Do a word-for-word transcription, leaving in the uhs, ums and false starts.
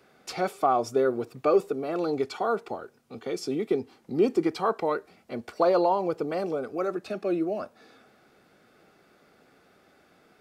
T E F files there with both the mandolin guitar part. Okay, so you can mute the guitar part and play along with the mandolin at whatever tempo you want.